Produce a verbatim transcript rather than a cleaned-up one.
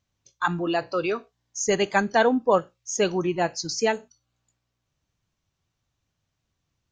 ambulatorio se decantaron por Seguridad Social.